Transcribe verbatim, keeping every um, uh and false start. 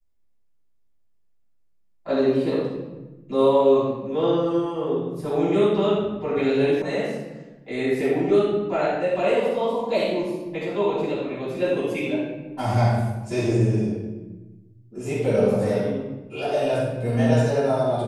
Alienígena. No, no, según yo, todo, porque los he visto es, eh, según yo, para, de- para ellos todos son kaijus, excepto Godzilla, porque Godzilla es Godzilla. Ajá, sí, sí, sí, sí. Sí, pero, o sea, Este, la- en las primeras era nada más